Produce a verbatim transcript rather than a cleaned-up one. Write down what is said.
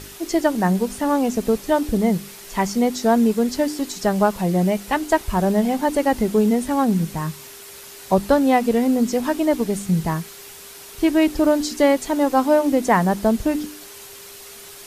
구체적 난국 상황에서도 트럼프는 자신의 주한미군 철수 주장과 관련해 깜짝 발언을 해 화제가 되고 있는 상황입니다. 어떤 이야기를 했는지 확인해 보겠습니다. 티비 토론 취재에 참여가 허용되지 않았던 풀